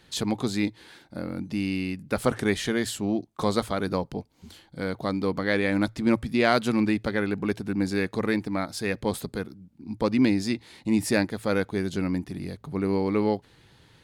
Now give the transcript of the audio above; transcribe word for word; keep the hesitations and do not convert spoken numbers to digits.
diciamo così, eh, di, da far crescere su cosa fare dopo. Eh, quando magari hai un attimino più di agio, non devi pagare le bollette del mese corrente, ma sei a posto per un po' di mesi, inizi anche a fare quei ragionamenti lì. Ecco, volevo, volevo